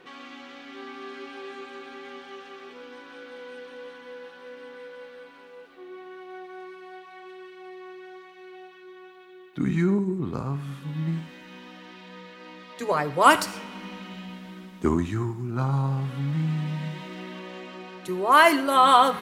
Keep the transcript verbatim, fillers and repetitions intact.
Do you love me? Do I what? Do you love me? Do I love